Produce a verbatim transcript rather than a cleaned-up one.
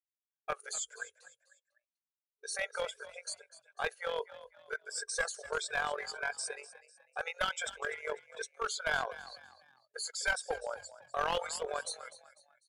of the street. The same goes for Kingston. I feel that the successful personalities in that city, I mean, not just radio, just personalities, the successful ones are always the ones who